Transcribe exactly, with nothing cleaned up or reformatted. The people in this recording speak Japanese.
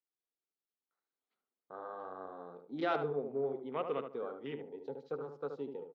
ああ、いや、でも、もう今となっては Wii もめちゃくちゃ懐かしいけど。